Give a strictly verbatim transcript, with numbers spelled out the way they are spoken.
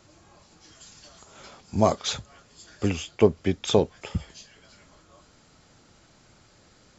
макс плюс сто пятьсот